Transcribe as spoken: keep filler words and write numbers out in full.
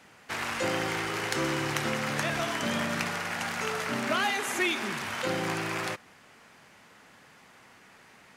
Ryan Seaton.